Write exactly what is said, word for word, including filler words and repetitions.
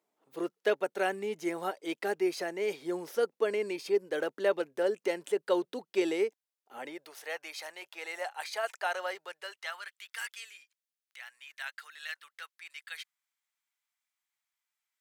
वृत्तपत्रांनी जेव्हा एका देशाने हिंसकपणे निषेध दडपल्याबद्दल त्यांचे कौतुक केले आणि दुसऱ्या देशाने केलेल्या अशाच कारवाईबद्दल त्यावर टीका केली, त्यांनी दाखवलेल्या दुटप्पी निकष